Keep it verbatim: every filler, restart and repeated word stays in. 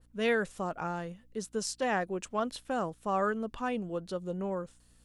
There, thought I, is the stag which once fell far in the pine woods of the north.